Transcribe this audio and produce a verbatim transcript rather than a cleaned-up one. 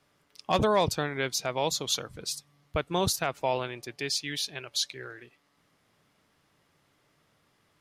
Other alternatives have also surfaced, but most have fallen into disuse and obscurity.